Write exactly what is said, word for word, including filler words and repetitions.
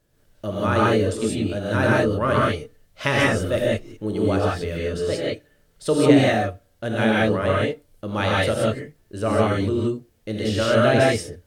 Amaya, excuse me, a Nyla Bryant has an effect when you watch Fayetteville State. So we have a Nyla Bryant, a Maya Tucker, Zari Lulu, and Deshaun Dyson.